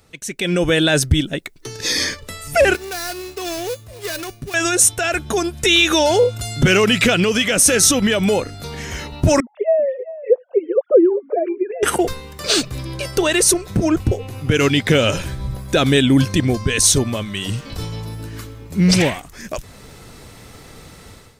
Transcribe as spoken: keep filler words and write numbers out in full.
Mexican novelas be like, Fernando, ya no puedo estar contigo. Verónica, no digas eso, mi amor. ¿Por qué? Yo soy un cangrejo y tú eres un pulpo. Verónica, dame el último beso, mami. ¡Mua!